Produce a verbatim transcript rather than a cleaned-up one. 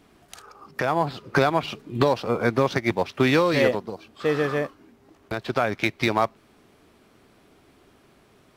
Quedamos, quedamos dos, eh, dos equipos, tú y yo sí. y otros dos. Sí, sí, sí. Me ha chutado el kit, tío, me ha...